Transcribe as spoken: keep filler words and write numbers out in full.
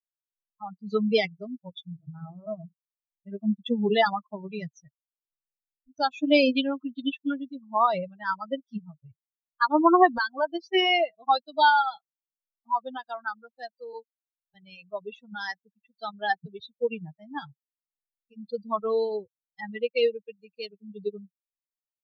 আমার তো জম্বি একদম পছন্দ না। ও, এরকম কিছু হলে আমার খবরই আছে। কিন্তু আসলে এই যেরকম জিনিসগুলো যদি হয় মানে আমাদের কি হবে? আমার মনে হয় বাংলাদেশে হয়তোবা হবে না, কারণ আমরা তো এত মানে গবেষণা এত কিছু তো আমরা এত বেশি করি না, তাই না? কিন্তু ধরো আমেরিকা ইউরোপের দিকে এরকম যদি কোনো